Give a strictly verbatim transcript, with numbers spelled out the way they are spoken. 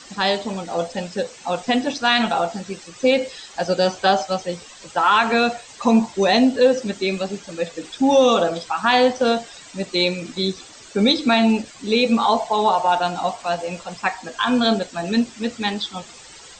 Haltung und authentisch, authentisch sein oder Authentizität, also dass das, was ich sage, kongruent ist mit dem, was ich zum Beispiel tue oder mich verhalte, mit dem, wie ich für mich mein Leben aufbaue, aber dann auch quasi in Kontakt mit anderen, mit meinen Mitmenschen und